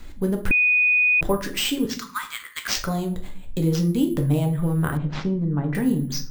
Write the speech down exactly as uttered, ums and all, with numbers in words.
When the priest saw the portrait, she was delighted and exclaimed, "It is indeed the man whom I have seen in my dreams."